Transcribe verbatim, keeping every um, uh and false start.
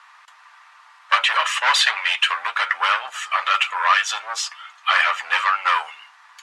But you are forcing me to look at wealth and at horizons I have never known.